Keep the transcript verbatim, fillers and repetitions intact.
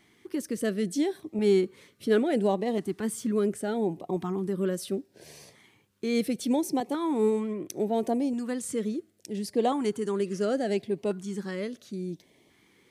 Qu'est-ce que ça veut dire? Mais finalement, Edouard Baird n'était pas si loin que ça en, en parlant des relations. Et effectivement, ce matin, on, on va entamer une nouvelle série. Jusque-là, on était dans l'Exode avec le peuple d'Israël qui,